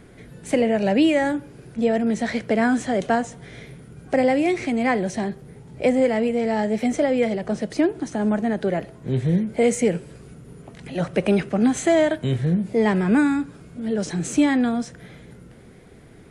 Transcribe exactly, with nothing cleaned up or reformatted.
celebrar la vida, llevar un mensaje de esperanza, de paz, para la vida en general, o sea, es desde la, de la defensa de la vida, desde la concepción hasta la muerte natural. Uh-huh. Es decir, los pequeños por nacer, uh-huh. la mamá, los ancianos,